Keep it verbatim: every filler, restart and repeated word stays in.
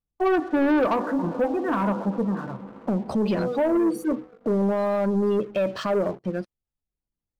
서울숲, 아, 그, 거기는 알아, 거기는 알아. 어, 거기야. 서울숲 공원이 애 바로 옆에가